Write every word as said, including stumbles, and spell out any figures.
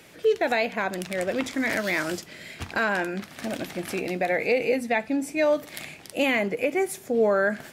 that I have in here. Let me turn it around. Um, I don't know if you can see it any better. It is vacuum sealed, and it is for